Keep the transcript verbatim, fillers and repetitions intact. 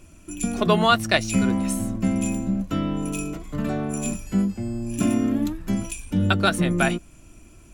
子供扱いしてくるんです。アクア先輩、